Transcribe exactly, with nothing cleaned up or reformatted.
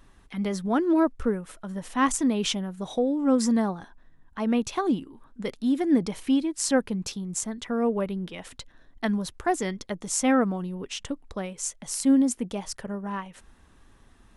And as one more proof of the fascination of the whole Rosanella, I may tell you that even the defeated Serpentine sent her a wedding gift, and was present at the ceremony which took place as soon as the guests could arrive.